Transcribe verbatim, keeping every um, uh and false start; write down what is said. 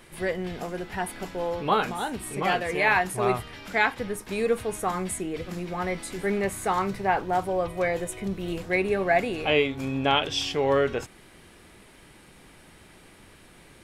written over the past couple months, months together. Months, yeah. yeah, and so wow. we've crafted this beautiful song seed, and we wanted to bring this song to that level of where this can be radio ready. I'm not sure the